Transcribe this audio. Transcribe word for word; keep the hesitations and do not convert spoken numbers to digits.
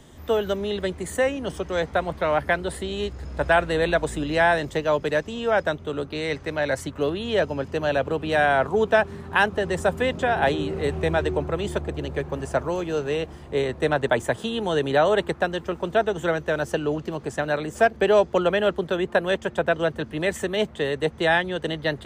Todo el dos mil veintiséis nosotros estamos trabajando, sí, tratar de ver la posibilidad de entrega operativa, tanto lo que es el tema de la ciclovía como el tema de la propia ruta. Antes de esa fecha hay eh, temas de compromisos que tienen que ver con desarrollo de eh, temas de paisajismo, de miradores que están dentro del contrato, que solamente van a ser los últimos que se van a realizar, pero por lo menos desde el punto de vista nuestro es tratar durante el primer semestre de este año tener ya